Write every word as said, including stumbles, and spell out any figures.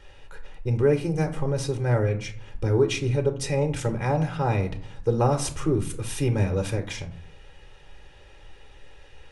In breaking that promise of marriage, by which he had obtained from Anne Hyde the last proof of female affection.